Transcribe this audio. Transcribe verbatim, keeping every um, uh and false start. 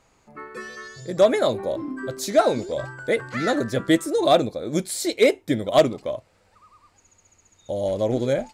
え、ダメなのか？あ、違うのか？え、なんかじゃあ別のがあるのか？写し絵っていうのがあるのか？あー、なるほどね。